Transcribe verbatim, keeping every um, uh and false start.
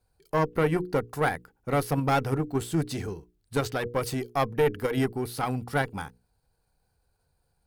अप्रयुक्त ट्र्याक र संवादहरूको सूची हो जसलाई पछि अपडेट गरिएको साउन्डट्र्याकमा